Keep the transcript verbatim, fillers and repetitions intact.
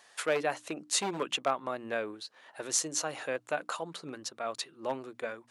Afraid I think too much about my nose, ever since I heard that compliment about it long ago.